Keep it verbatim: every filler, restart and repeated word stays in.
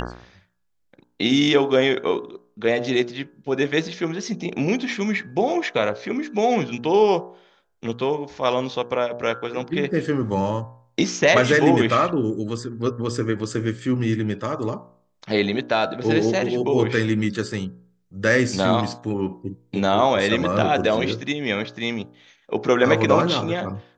E eu ganho, eu ganho direito de poder ver esses filmes. Assim, tem muitos filmes bons, cara. Filmes bons. Não tô, não tô falando só pra, pra coisa, não, E porque. tem filme bom. E Mas séries é boas. ilimitado? Ou você, você vê, você vê filme ilimitado lá? É ilimitado. E você Ou, vê ou, séries ou- ou boas. tem limite assim? Dez filmes Não, por, por, por, não, por é semana, ilimitado. por É um dia? streaming, é um streaming. O problema Ah, é que vou dar não uma olhada, tinha. cara.